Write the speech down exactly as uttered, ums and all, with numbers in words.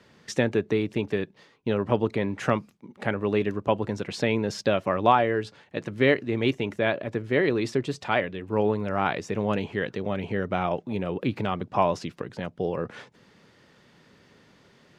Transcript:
extent that they think that, you know, Republican, Trump kind of related Republicans that are saying this stuff are liars. At the very, they may think that at the very least, they're just tired. They're rolling their eyes. They don't want to hear it. They want to hear about, you know, economic policy, for example, or